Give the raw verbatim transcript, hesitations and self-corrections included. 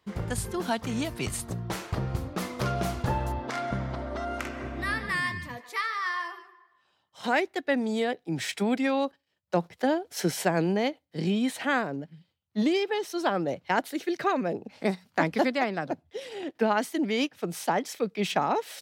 dass du heute hier bist. Mama, ciao, ciao. Heute bei mir im Studio Doktor Susanne Ries-Hahn. Liebe Susanne, herzlich willkommen. Danke für die Einladung. Du hast den Weg von Salzburg geschafft